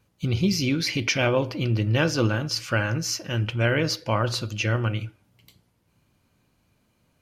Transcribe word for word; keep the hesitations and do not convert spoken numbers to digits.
In his youth he travelled in the Netherlands, France and various parts of Germany.